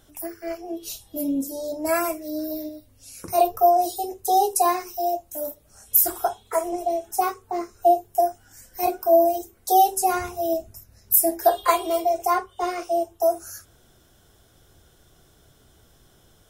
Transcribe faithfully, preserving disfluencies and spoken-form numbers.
कहानी मंजीनानी, हर कोई हिंचे चाहे तो सुख अनर जा पाए तो, हर कोई के चाहे तो सुख अनर जा पाए तो।